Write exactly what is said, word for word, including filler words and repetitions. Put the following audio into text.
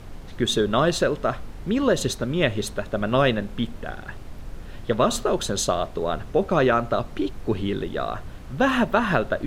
kysyy naiselta, millaisista miehistä tämä nainen pitää. Ja vastauksen saatuaan Pokaja antaa pikkuhiljaa, vähän vähältä